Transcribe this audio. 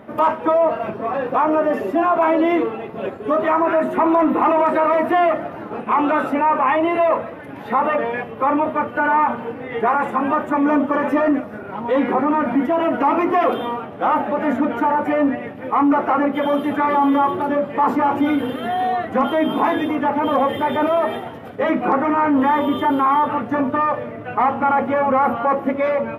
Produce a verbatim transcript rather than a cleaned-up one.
বাংলাদেশ সেনাবাহিনীর প্রতি আমাদের সম্মান ভালোবাসা রয়েছে। আমরা সেনাবাহিনীরও সাবেক কর্মকর্তারা যারা সংবাদ সম্মেলন করেছেন এই ঘটনার বিচারের দাবিতে রাজপথে সোচ্চার আছেন, আমরা তাদেরকে বলতে চাই আমরা আপনাদের পাশে আছি। যতই ভয়ভীতি দেখানো হোক না কেন, এই ঘটনার ন্যায় বিচার না হওয়া পর্যন্ত আপনারা কেউ রাজপথ থেকে